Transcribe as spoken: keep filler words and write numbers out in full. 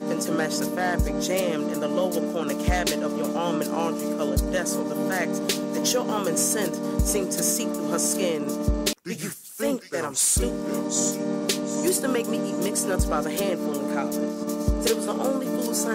to match the fabric jammed in the lower corner cabinet of your almond orange colored desk, or the fact that your almond scent seemed to seep through her skin. Do you think that I'm stupid? Used to make me eat mixed nuts by the handful in college. It was the only food science